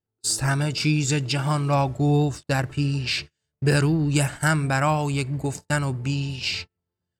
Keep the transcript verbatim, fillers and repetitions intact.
همه چیز جهان را گفت در پیش، به روی هم برای گفتن و بیش.